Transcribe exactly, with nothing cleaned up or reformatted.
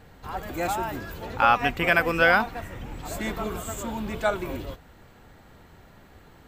আপনার ঠিকানা কোন জায়গা? শ্রীপুর সুগন্ধি টালডিগি।